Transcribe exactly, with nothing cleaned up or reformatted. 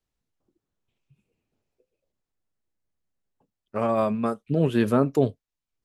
Ah, maintenant, j'ai vingt ans.